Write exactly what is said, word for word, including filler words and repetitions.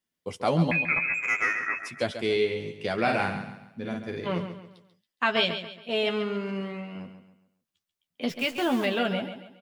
Costaba un montón chicas que, que hablaran delante de ellos. A ver, eh, es que este era un melón, ¿eh?